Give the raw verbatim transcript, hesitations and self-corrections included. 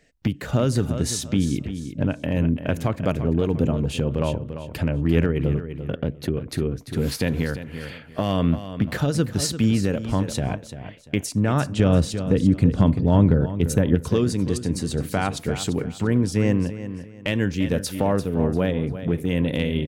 because of the speed, and and I've talked about it a little bit on the show, but I'll kind of reiterate it uh, to a, to a, to an extent here. Um, because of the speed that it pumps at, it's not just that you can pump longer; it's that your closing distances are faster, so it brings in energy that's farther away within a